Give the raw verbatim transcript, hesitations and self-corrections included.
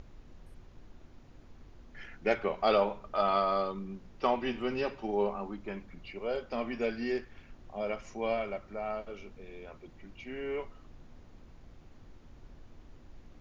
D'accord. Alors, euh, tu as envie de venir pour un week-end culturel, tu as envie d'allier à la fois la plage et un peu de culture.